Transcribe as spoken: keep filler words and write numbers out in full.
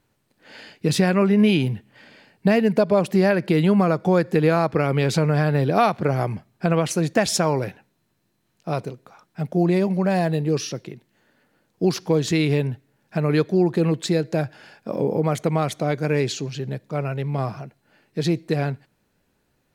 Ja sehän oli niin. Näiden tapausten jälkeen Jumala koetteli Abrahamia ja sanoi hänelle, Abraham, hän vastasi, tässä olen. Aatelkaa, hän kuuli jonkun äänen jossakin. Uskoi siihen, hän oli jo kulkenut sieltä omasta maasta aika reissun sinne Kanaanin maahan. Ja sitten hän